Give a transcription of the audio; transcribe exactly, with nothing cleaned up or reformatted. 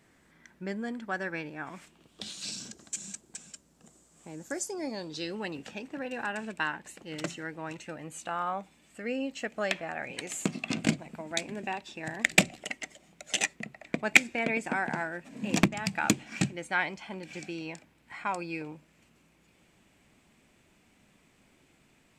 Midland Weather Radio. Okay, the first thing you're going to do when you take the radio out of the box is you're going to install three triple A batteries that go right in the back here. What these batteries are are a backup. It is not intended to be how you